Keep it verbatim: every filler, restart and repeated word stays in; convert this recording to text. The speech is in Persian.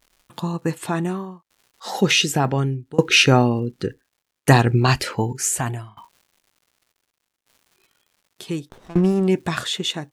قاب فنا خوش زبان بگشاد در مدح و ثنا. کی کمین بخششت